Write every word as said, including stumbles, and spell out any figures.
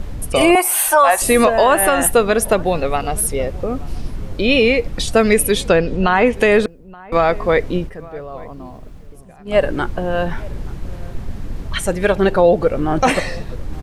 Isuse! Znači ima osamsto vrsta bundeva na svijetu. I šta misliš što je najteža koja je ikad bila ono... Mjerena. Uh, a sad je vjerojatno neka ogromna.